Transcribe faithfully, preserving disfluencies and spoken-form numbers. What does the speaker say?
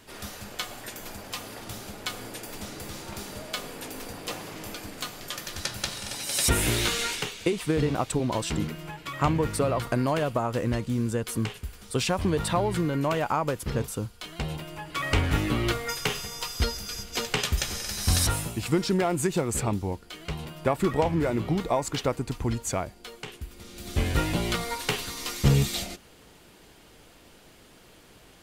Ich will den Atomausstieg. Hamburg soll auf erneuerbare Energien setzen. So schaffen wir tausende neue Arbeitsplätze. Ich wünsche mir ein sicheres Hamburg. Dafür brauchen wir eine gut ausgestattete Polizei.